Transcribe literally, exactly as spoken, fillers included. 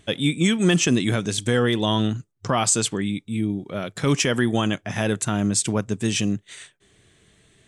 Uh, you, you mentioned that you have this very long process where you, you uh, coach everyone ahead of time as to what the vision